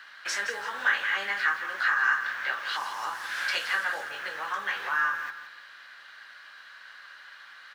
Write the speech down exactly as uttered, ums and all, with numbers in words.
ฉันดูห้องใหม่ให้นะคะคุณลูกค้าเดี๋ยวขอเช็คทางระบบนิดนึงว่าห้องไหนว่าง